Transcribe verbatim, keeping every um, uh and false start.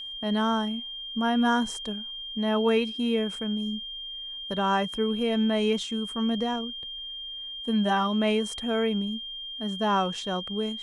And I, my master, now wait here for me, that I through him may issue from a doubt. Then thou mayst hurry me, as thou shalt wish.